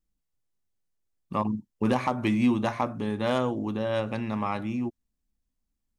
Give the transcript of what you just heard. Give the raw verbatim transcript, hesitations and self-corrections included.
آه، وده حب دي وده حب ده وده غنى مع دي.